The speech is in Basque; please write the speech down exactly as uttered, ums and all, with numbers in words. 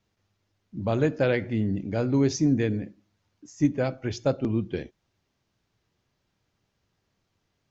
Balletarekin galdu ezin den zita prestatu dute.